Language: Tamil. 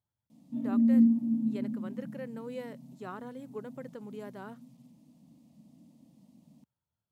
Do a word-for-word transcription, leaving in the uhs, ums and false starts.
டாக்டர், எனக்கு வந்திருக்கிற நோய யாராலையும் குணப்படுத்த முடியாதா?